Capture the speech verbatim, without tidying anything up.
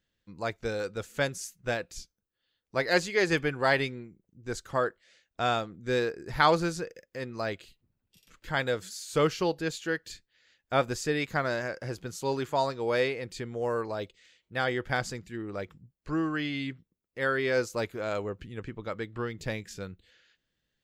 like the the fence that, like as you guys have been riding this cart, um, the houses in like kind of social district of the city kind of has been slowly falling away into more like now you're passing through like brewery areas, like uh, where you know people got big brewing tanks and